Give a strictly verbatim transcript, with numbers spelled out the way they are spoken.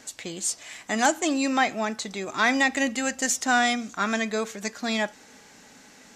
piece. Another thing you might want to do, I'm not going to do it this time, I'm going to go for the cleanup